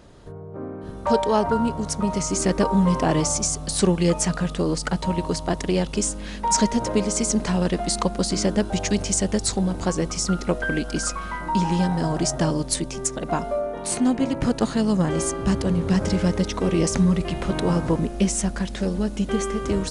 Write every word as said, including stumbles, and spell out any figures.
ფოტოალბომი უწმიდესისა და უნეტარესის, სრულიად საქართველოს კათოლიკოს პატრიარქის, მცხეთა თბილისის მთავარ ეპისკოპოსისა და ბიჭვინთისა და ცხუმაფხაზეთის მიტროპოლიტის ილია მეორის დალოცვით იწყება. ცნობილი ფოტოხელოვანის ბატონი ბადრი ვადაჩკორიას მორიგი ფოტოალბომი ეს საქართველოა დიდ ესთეტიურ